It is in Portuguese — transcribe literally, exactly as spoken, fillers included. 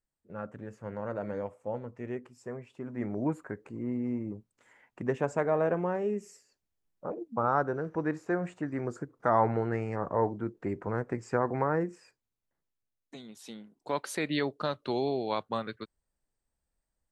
na trilha sonora da melhor forma, teria que ser um estilo de música que, que deixasse a galera mais animada, né? Não poderia ser um estilo de música calmo, nem a- algo do tipo, né? Tem que ser algo mais. Sim, sim. Qual que seria o cantor ou a banda que você...